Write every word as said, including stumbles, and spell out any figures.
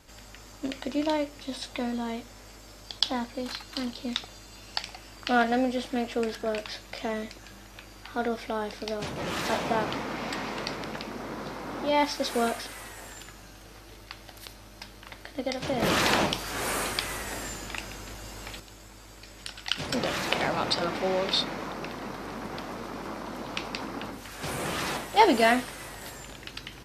Could you like just go like there, please? Thank you. Alright, let me just make sure this works. Okay. How do I fly? I forgot. Like that. Yes, this works. Can I get up here? I don't care about teleports. There we go.